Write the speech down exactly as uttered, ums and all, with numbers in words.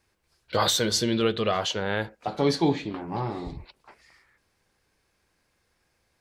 Já si myslím, Jindro, to dáš, ne? Tak to vyzkoušíme, no.